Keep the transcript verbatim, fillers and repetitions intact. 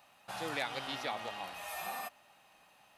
就是两个底角不好。